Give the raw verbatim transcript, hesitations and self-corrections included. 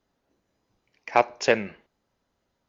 Katzen.